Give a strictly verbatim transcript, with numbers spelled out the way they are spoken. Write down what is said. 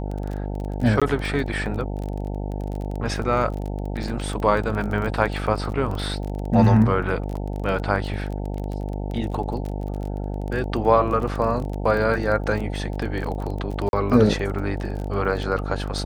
Evet. Şöyle bir şey düşündüm. Mesela bizim subayda Mehmet Akif'i hatırlıyor musun? Onun Hı-hı. böyle Mehmet Akif ilkokul ve duvarları falan bayağı yerden yüksekte bir okuldu. Duvarları evet. çevriliydi. Öğrenciler kaçmasın